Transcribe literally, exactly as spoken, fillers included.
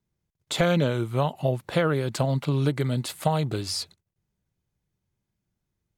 Turnover of periodontal ligament fibers.